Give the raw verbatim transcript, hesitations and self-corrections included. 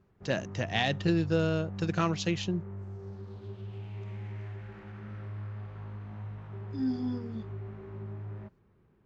to to add to the to the conversation? Mm.